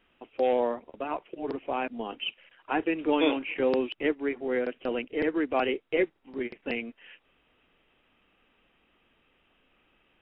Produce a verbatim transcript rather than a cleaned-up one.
for about four to five months. I've been going on shows everywhere, telling everybody everything.